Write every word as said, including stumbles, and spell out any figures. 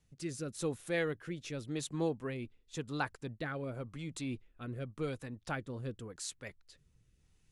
It is that so fair a creature as Miss Mowbray should lack the dower her beauty and her birth entitle her to expect.